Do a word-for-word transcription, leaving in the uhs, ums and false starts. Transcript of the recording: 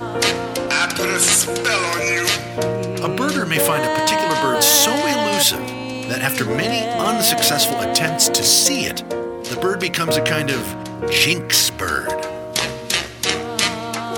I put a spell on you. A birder may find a particular bird so elusive that after many unsuccessful attempts to see it, the bird becomes a kind of jinx bird.